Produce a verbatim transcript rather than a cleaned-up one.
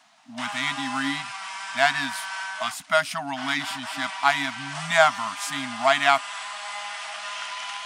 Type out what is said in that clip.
with Andy Reid, that is a special relationship I have never seen right after.